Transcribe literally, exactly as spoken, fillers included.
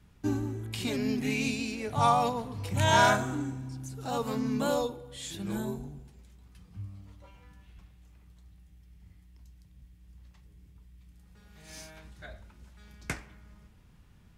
Can be all kinds of emotional.